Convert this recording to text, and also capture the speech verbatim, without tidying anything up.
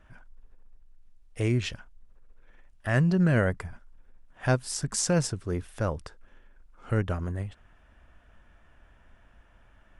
Asia, and America have successively felt her domination.